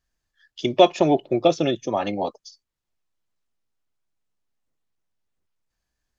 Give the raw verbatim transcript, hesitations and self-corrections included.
김밥 천국 돈까스는 좀 아닌 것 같았어.